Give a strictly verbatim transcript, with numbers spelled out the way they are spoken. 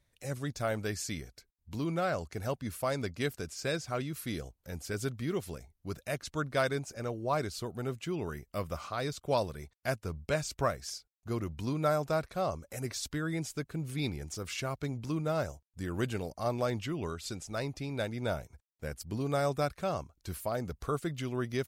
every time they see it. Blue Nile can help you find the gift that says how you feel and says it beautifully, with expert guidance and a wide assortment of jewelry of the highest quality at the best price. Go to blue nile dot com and experience the convenience of shopping Blue Nile, the original online jeweler since nineteen ninety-nine. That's blue nile dot com to find the perfect jewelry gift